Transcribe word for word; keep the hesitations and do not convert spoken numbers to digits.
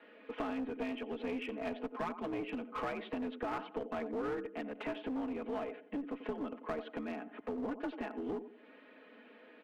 defines evangelization as the proclamation of Christ and his gospel by word and the testimony of life in fulfillment of Christ's command. But what does that look like?